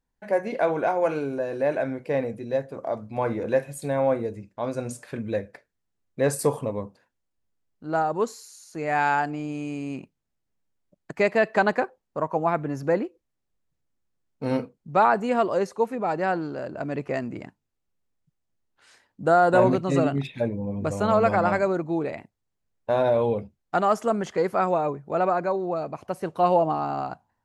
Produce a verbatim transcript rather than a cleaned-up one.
دي او القهوه اللي هي الامريكاني دي اللي هي بتبقى بميه، اللي هي تحس ان هي ميه، دي عامله زي النسكافيه البلاك اللي هي السخنه برضه. لا بص يعني، كده كده الكنكه رقم واحد بالنسبه لي، امم بعديها الايس كوفي، بعديها ال- الامريكان دي يعني. ده ده وجهه الامريكاني نظري دي انا. مش حلوه برضه، بس انا هقول لك على حاجه ما- برجوله يعني. اه اقول. انا اصلا مش كيف قهوه قوي، ولا بقى جو بحتسي القهوه مع